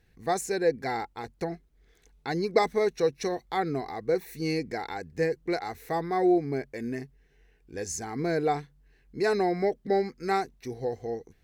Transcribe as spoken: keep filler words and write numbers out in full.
va se ɖe ga atɔ̃. Anyigba ƒe tsɔtsɔ anɔ abe fiẽ ga ade kple afã mawo me ene. Le zã me la, míanɔ mɔ kpɔm na dzoxɔxɔ